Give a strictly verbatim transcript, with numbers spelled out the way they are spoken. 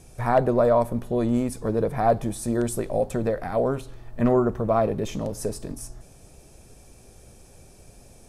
had to lay off employees or that have had to seriously alter their hours in order to provide additional assistance.